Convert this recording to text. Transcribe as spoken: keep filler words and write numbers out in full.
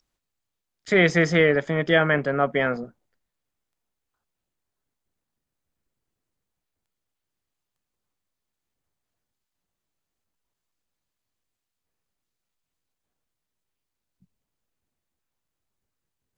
Sí, sí, sí, definitivamente, no pienso.